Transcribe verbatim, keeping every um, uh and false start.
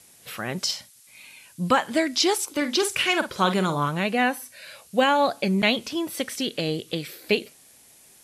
different, but they're just, they're just kind of plugging along, I guess. Well, in nineteen sixty-eight, a faithful